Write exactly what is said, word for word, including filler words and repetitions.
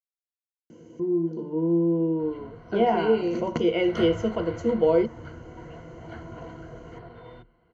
Ooh. Yeah. Okay. Okay. And okay. So for the two boys,